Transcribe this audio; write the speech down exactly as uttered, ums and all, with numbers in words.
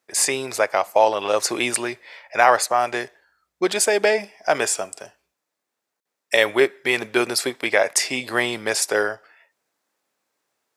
It seems like I fall in love too easily, and I responded, "Would you say, bae? I missed something." And with me in the building this week, we got T Green, Mister